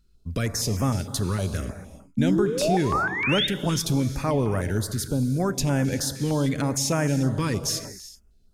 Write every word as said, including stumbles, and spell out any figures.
Bike Savant to ride them. Number two, Lectric wants to empower riders to spend more time exploring outside on their bikes.